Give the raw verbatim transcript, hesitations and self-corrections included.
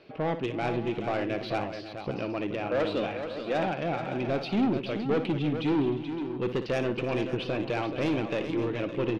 property. Imagine if you could buy your next house, put no money down. Personally, yeah, yeah. I mean, that's huge. Like, what could you do with the ten or twenty percent down payment that you were going to put in